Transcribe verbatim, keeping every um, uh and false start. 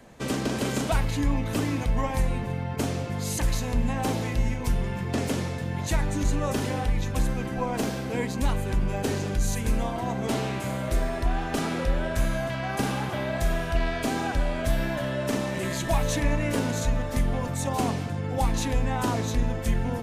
Vacuum cleaner brain, suction every human. Ejectors look at each whispered word. There is nothing that isn't seen or heard. He's watching in to see the people talk, watching out to see the people